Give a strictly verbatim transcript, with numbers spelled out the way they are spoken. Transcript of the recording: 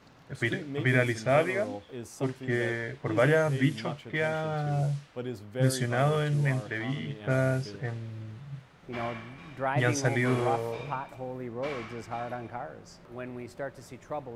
vir- viralizada, digamos, porque por varios dichos que ha mencionado en entrevistas, en, y han Driving over salido rough, potholy roads is hard on cars. When we start to see trouble